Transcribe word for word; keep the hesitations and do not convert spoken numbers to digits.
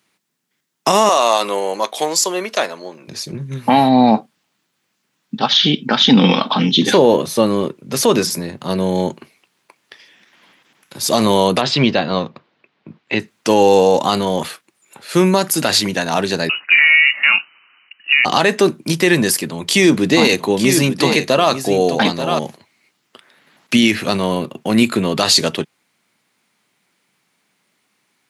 ああ、あの、まあ、コンソメみたいなもんですよね。ああ。だし、だしのような感じですか？そう、その、そうですね。あの、あの、だしみたいな、えっと、あの、粉末だしみたいなのあるじゃないですか。あれと似てるんですけども、キューブで、こう、水に溶けたら、こう、あの、ビーフ、あの、お肉のだしが取り、